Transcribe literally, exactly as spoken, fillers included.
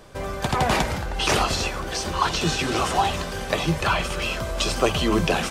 He loves you as much as you love Wayne, and he'd die for you, just like you would die for